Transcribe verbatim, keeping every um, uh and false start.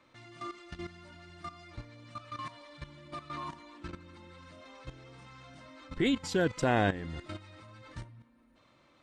Pizza time!